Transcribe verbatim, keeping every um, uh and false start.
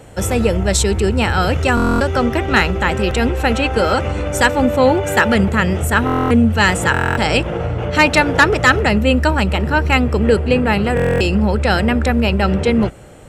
xây dựng và sửa chữa nhà ở cho công cách mạng tại thị trấn Phan Rí Cửa, xã Phong Phú, xã Bình Thạnh, xã Hòa Minh và xã Thể. hai trăm tám mươi tám đoàn viên có hoàn cảnh khó khăn cũng được Liên đoàn Lao động huyện hỗ trợ năm trăm nghìn đồng trên một